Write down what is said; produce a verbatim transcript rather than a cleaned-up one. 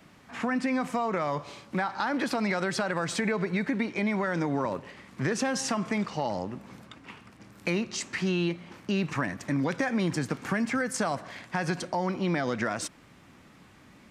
printing a photo. Now, I'm just on the other side of our studio, but you could be anywhere in the world. This has something called H P ePrint, and what that means is the printer itself has its own email address.